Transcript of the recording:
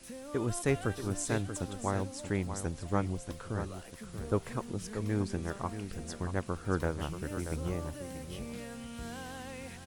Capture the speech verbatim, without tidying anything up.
It was safer to ascend such wild streams than to run with the current, though countless canoes and their occupants were never heard of after leaving Yena.